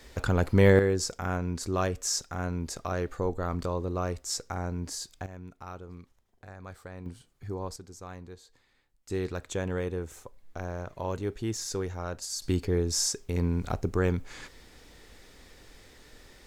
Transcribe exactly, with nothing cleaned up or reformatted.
kind of like mirrors and lights, and I programmed all the lights, and um, Adam, uh, my friend who also designed it, did like generative uh, audio piece. So we had speakers in at the brim.